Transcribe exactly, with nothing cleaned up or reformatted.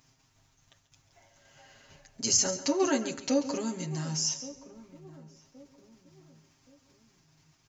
десантура никто кроме нас